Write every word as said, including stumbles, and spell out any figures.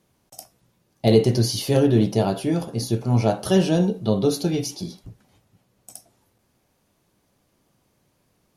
Elle était aussi férue de littérature et se plongea très jeune dans Dostoïevski.